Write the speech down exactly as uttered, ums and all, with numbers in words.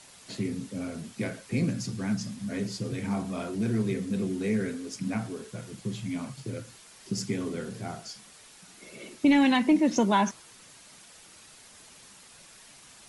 actually uh, get payments of ransom, right? So they have uh, literally a middle layer in this network that they're pushing out to, to scale their attacks. You know, and I think that's the last